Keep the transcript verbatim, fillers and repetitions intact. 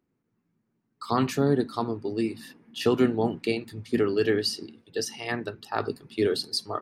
Contrary to common belief, children won't gain computer literacy if you just hand them tablet computers and smartphones.